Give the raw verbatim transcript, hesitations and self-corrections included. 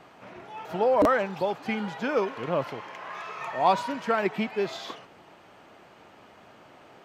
floor, and both teams do. Good hustle. Austin trying to keep this